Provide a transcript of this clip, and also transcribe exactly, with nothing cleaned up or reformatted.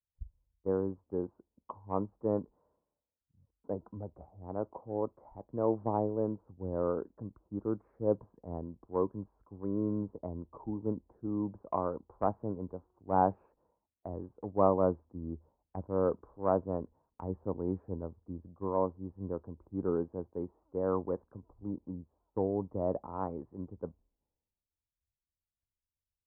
There's this constant, like, mechanical techno violence where computer chips and broken screens and coolant tubes are pressing into flesh, as well as the ever-present isolation of these girls using their computers as they stare with completely soul-dead eyes into the